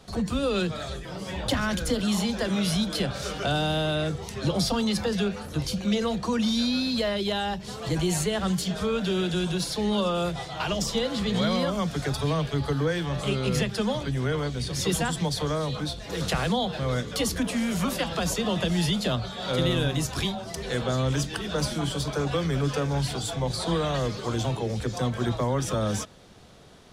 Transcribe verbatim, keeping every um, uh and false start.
On peut euh, caractériser ta musique. Euh, on sent une espèce de, de petite mélancolie. Il y a, il y a, il y a des airs un petit peu de, de, de son euh, à l'ancienne, je vais ouais, dire. Ouais, un peu quatre-vingts, un peu cold wave. Un peu, exactement. Un peu new wave, ouais, bien sûr. C'est ça. Ce morceau-là en plus. Et carrément. Ouais, ouais. Qu'est-ce que tu veux faire passer dans ta musique ? Quel euh, est l'esprit ? Eh ben, l'esprit bah, sur, sur cet album et notamment sur ce morceau-là, pour les gens qui auront capté un peu les paroles, ça.